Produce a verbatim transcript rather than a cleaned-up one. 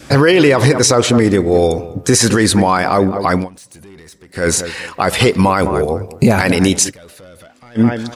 Really, I've hit the social media wall. This is the reason why I, I wanted to do this, because I've hit my wall, yeah. and it needs to go further. I'm,